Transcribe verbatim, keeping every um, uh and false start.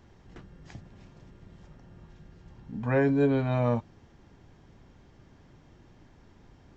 Brandon and uh